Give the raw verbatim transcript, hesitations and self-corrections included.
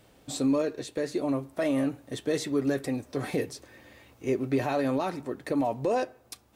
Some mud, especially on a fan, especially with left-handed threads, it would be highly unlikely for it to come off. But